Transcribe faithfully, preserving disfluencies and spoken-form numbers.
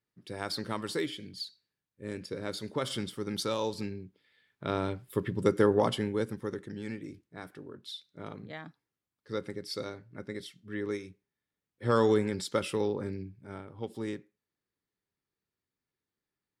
to have some conversations and to have some questions for themselves and uh, for people that they're watching with and for their community afterwards. Um, yeah. Because I think it's uh, I think it's really harrowing and special, and uh, hopefully it